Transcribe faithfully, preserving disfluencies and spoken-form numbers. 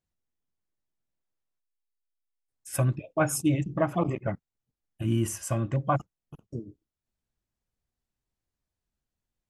Só não tenho paciência para fazer, cara. É isso, só não tenho paciência.